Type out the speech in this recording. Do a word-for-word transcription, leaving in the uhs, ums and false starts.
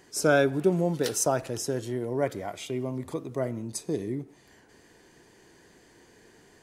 So we've done one bit of psychosurgery already, actually, when we cut the brain in two.